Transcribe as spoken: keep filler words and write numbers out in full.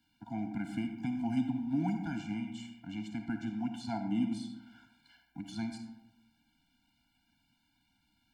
como prefeito, tem morrido muita gente, a gente tem perdido muitos amigos, muitos entes